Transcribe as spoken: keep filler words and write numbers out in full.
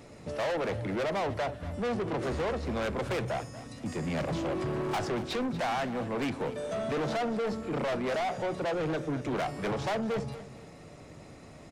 Esta obra, escribió la Mauta, no es de profesor, sino de profeta. Y tenía razón. Hace ochenta años lo dijo. De los Andes irradiará otra vez la cultura. De los Andes